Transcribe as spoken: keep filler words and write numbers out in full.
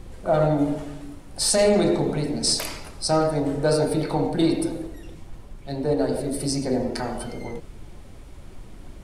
Um, same with completeness. Something doesn't feel complete, and then I feel physically uncomfortable.